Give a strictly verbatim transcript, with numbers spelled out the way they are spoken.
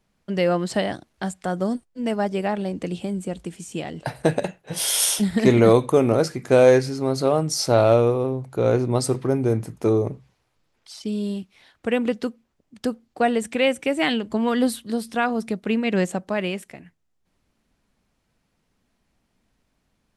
¿Dónde vamos a, hasta dónde va a llegar la inteligencia artificial? Qué loco, ¿no? Es que cada vez es más avanzado, cada vez es más sorprendente todo. Sí, por ejemplo, ¿tú, tú cuáles crees que sean lo- como los, los trabajos que primero desaparezcan?